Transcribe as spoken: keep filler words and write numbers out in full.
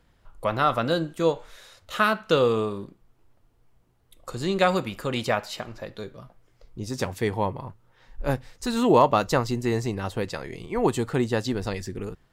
管他，反正就他的，可是应该会比克利加强才对吧？你是讲废话吗？呃，这就是我要把降薪这件事情拿出来讲的原因，因为我觉得克利加基本上也是个乐。